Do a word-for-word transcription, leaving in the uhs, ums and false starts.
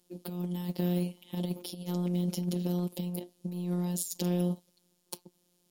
Yuko Nagai had a key element in developing Miura's style.